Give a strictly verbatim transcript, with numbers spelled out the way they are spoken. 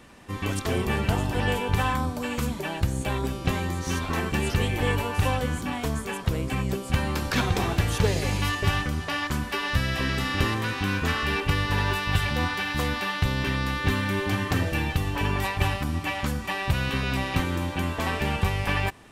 What's going on? A little bar, we have some drinks. And the sweet little voice makes us crazy and swing. Come on and swing.